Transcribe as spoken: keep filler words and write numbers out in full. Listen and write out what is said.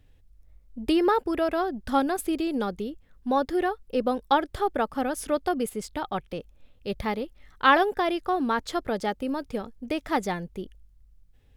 ଦୀମାପୁରର ଧନସିରି ନଦୀ ମଧୁର ଏବଂ ଅର୍ଦ୍ଧପ୍ରଖର ସ୍ରୋତବିଶିଷ୍ଟ ଅଟେ । ଏଠାରେ ଆଳଙ୍କାରିକ ମାଛ ପ୍ରଜାତି ମଧ୍ୟ ଦେଖାଯାନ୍ତି ।